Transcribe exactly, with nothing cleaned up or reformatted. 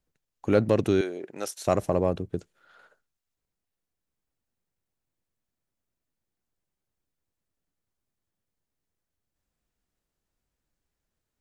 كليات برضو الناس تتعرف على بعض وكده.